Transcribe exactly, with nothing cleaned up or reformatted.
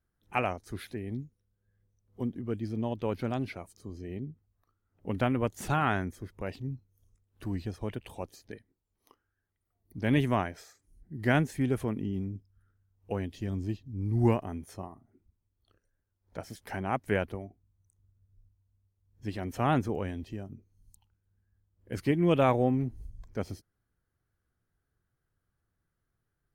Aller zu stehen und über diese norddeutsche Landschaft zu sehen und dann über Zahlen zu sprechen, tue ich es heute trotzdem. Denn ich weiß, ganz viele von Ihnen orientieren sich nur an Zahlen. Das ist keine Abwertung, sich an Zahlen zu orientieren. Es geht nur darum, dass es